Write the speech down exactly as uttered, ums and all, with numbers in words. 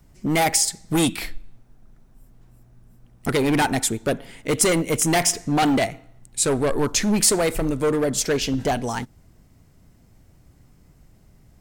next week. Okay, maybe not next week, but it's in it's next Monday. So we're, we're two weeks away from the voter registration deadline.